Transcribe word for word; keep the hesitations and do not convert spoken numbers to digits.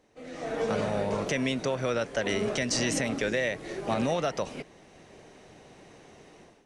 あの県民投票だったり県知事選挙で、まあ、ノーだと